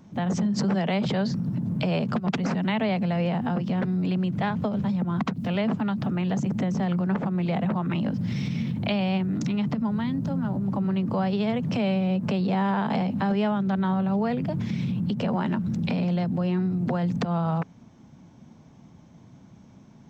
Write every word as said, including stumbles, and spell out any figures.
darse en sus derechos eh, como prisionero, ya que le había, habían limitado las llamadas por teléfono, también la asistencia de algunos familiares o amigos. Eh, en este momento me, me comunicó ayer que, que ya eh, había abandonado la huelga y que bueno, eh, le voy envuelto a